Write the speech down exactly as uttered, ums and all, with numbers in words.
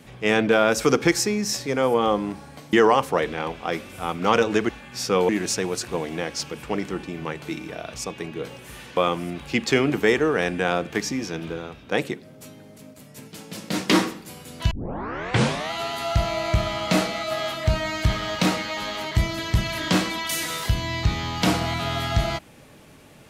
And uh, as for the Pixies, you know, um, you're off right now. I, I'm not at liberty so to say what's going next, but twenty thirteen might be uh, something good. Um, keep tuned to Vader and uh, the Pixies, and uh, thank you.